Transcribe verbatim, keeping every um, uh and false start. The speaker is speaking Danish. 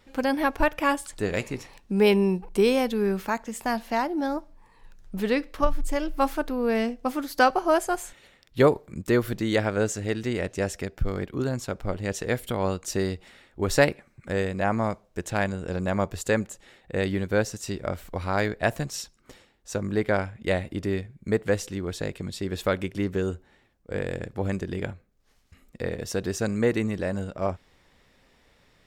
på den her podcast. Det er rigtigt. Men det er du jo faktisk snart færdig med. Vil du ikke prøve at fortælle, hvorfor du, øh, hvorfor du stopper hos os? Jo, det er jo fordi, jeg har været så heldig, at jeg skal på et udlandsophold her til efteråret til U S A. Øh, nærmere betegnet, eller nærmere bestemt uh, University of Ohio Athens, som ligger ja, i det midtvestlige U S A, kan man sige, hvis folk ikke lige ved, øh, hvorhen det ligger. Øh, så det er sådan midt inde i landet, og